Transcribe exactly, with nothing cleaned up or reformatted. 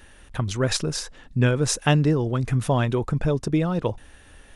becomes restless, nervous and ill when confined or compelled to be idle.